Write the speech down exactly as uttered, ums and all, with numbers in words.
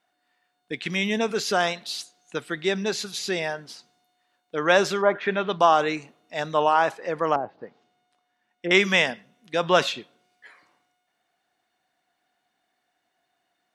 the communion of the saints, the forgiveness of sins, the resurrection of the body, and the life everlasting. Amen. God bless you.